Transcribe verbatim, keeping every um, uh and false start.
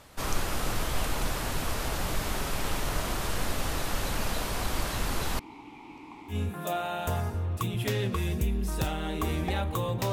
Viva, teach me nimsa, ye